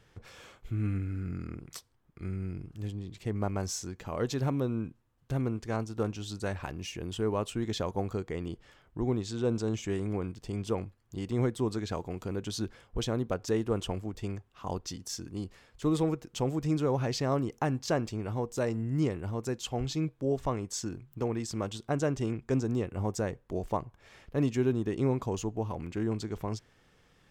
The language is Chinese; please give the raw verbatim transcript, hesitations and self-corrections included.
嗯嗯，你可以慢慢思考。而且他们他们刚刚这段就是在寒暄，所以我要出一个小功课给你。如果你是认真学英文的听众，你一定会做这个小功课，那就是我想要你把这一段重复听好几次。你除了重复重复听之外，我还想要你按暂停，然后再念，然后再重新播放一次。你懂我的意思吗？就是按暂停，跟着念，然后再播放。那你觉得你的英文口说不好，我们就用这个方式。